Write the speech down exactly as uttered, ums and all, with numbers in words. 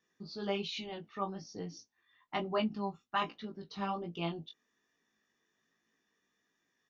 consolation and promises, and went off back to the town again.